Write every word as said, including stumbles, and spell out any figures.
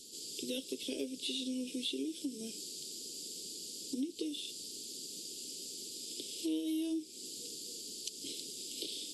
Ik dacht, ik ga eventjes in een visje liggen, maar niet dus. Hey, joh.